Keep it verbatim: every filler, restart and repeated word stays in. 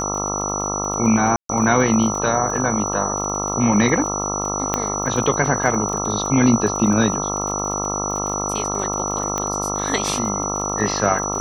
una, una venita en la mitad como negra. Uh-huh. Eso toca sacarlo porque eso es como el intestino de ellos. Sí, es como el popó entonces. Sí, exacto.